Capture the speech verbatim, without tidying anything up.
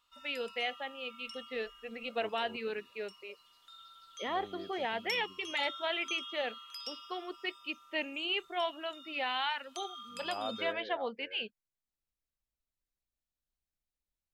पे होते, ऐसा नहीं है कि कुछ जिंदगी बर्बाद ही हो रखी होती। यार तुमको याद है अपनी मैथ वाली टीचर, उसको मुझसे कितनी प्रॉब्लम थी यार। वो मतलब मुझे हमेशा बोलती थी